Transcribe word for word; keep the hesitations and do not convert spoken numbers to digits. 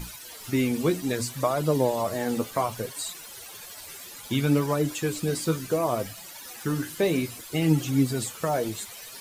being witnessed by the law and the prophets, even the righteousness of God through faith in Jesus Christ